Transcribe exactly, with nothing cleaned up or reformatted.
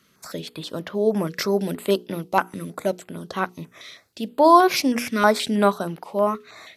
Richtig, und toben und schoben und winkten und backen und klopften und hacken. Die Burschen schnarchten noch im Chor,